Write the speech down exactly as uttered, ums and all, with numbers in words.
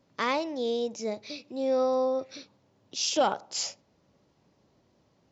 I need new shorts.